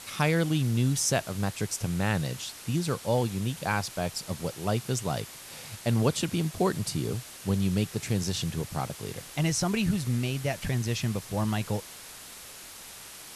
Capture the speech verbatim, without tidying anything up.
entirely new set of metrics to manage. These are all unique aspects of what life is like and what should be important to you when you make the transition to a product leader. And as somebody who's made that transition before, Michael,